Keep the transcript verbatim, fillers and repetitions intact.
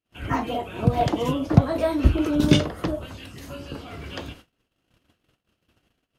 I don't know what it means, but I don't know.